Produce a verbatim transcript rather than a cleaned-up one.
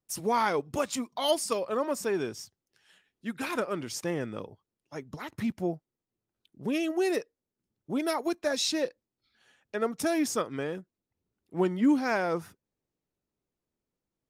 It's wild. But you also, and I'm gonna say this, you gotta understand though, like black people, we ain't with it. We not with that shit. And I'm gonna tell you something, man. When you have